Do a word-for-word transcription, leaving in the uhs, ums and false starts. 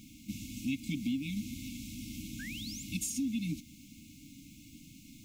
It could be there. It's still getting